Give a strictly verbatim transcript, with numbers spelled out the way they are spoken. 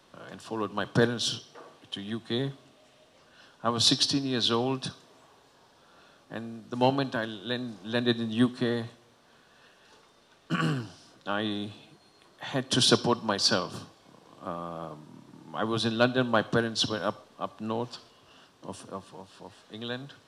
and followed my parents to U K. I was sixteen years old, and the moment I landed in U K, I had to support myself. Um, I was in London, my parents were up, up north of, of, of, of England.